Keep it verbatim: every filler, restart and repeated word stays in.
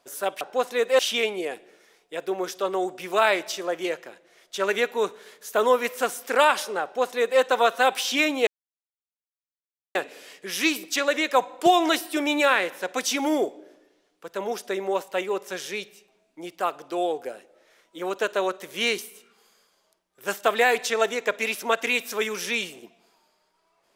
После общения, я думаю, что оно убивает человека. Человеку становится страшно после этого сообщения. Жизнь человека полностью меняется. Почему? Потому что ему остается жить не так долго. И вот эта вот весть заставляет человека пересмотреть свою жизнь.